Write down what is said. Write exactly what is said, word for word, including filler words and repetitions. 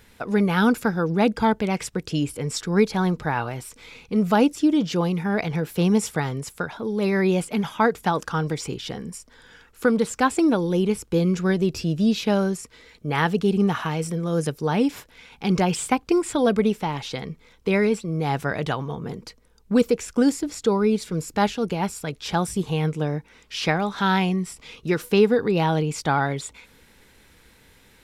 renowned for her red carpet expertise and storytelling prowess, invites you to join her and her famous friends for hilarious and heartfelt conversations. From discussing the latest binge-worthy T V shows, navigating the highs and lows of life, and dissecting celebrity fashion, there is never a dull moment. With exclusive stories from special guests like Chelsea Handler, Cheryl Hines, your favorite reality stars,